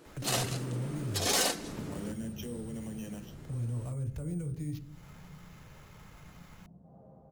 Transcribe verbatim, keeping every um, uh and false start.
Hola Nacho, buenas mañanas. Bueno, a ver, ¿está bien lo que estoy diciendo?